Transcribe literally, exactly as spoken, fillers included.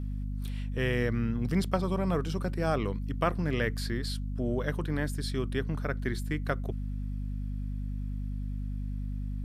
Ε, μου δίνεις πάσα τώρα να ρωτήσω κάτι άλλο. Υπάρχουν λέξεις που έχω την αίσθηση ότι έχουν χαρακτηριστεί κακό